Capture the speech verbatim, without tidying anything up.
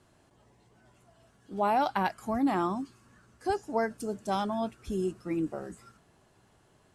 While at Cornell, Cook worked with Donald P. Greenberg.